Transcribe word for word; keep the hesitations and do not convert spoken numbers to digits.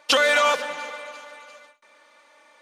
Straight up.